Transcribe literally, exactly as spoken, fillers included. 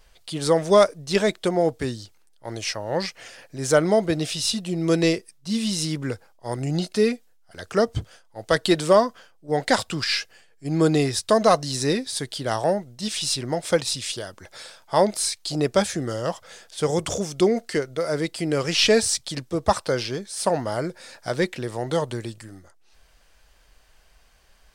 qu'ils envoient directement au pays. En échange, les Allemands bénéficient d'une monnaie divisible en unités, à la clope, en paquets de vin ou en cartouches. Une monnaie standardisée, ce qui la rend difficilement falsifiable. Hans, qui n'est pas fumeur, se retrouve donc avec une richesse qu'il peut partager sans mal avec les vendeurs de légumes.